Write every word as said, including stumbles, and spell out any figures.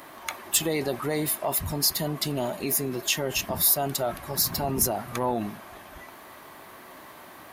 Today the grave of Constantina is in the church of Santa Costanza, Rome.